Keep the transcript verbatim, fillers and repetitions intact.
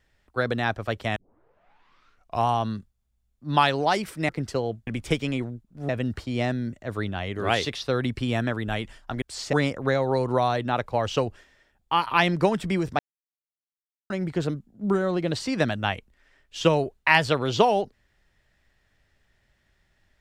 grab a nap if I can. Um, my life now until to be taking a seven p.m. every night or right. six thirty p.m. every night. I'm going to railroad ride, not a car. So I, I am going to be with my morning because I'm rarely going to see them at night. So as a result,